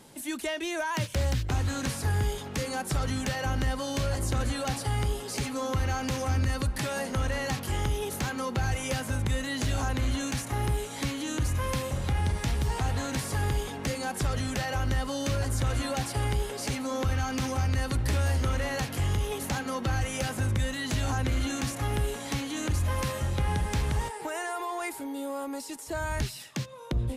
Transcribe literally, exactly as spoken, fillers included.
If you can't be right, yeah. I do the same thing I told you that I never would. I told you I changed, even when I knew I never could. Know that I can't find nobody else as good as you. I need you to stay, need you to stay. I do the same thing I told you that I never would. I told you I changed, even when I knew I never could. Know that I can't find nobody else as good as you. I need you to stay, need you to stay. When I'm away from you, I miss your touch.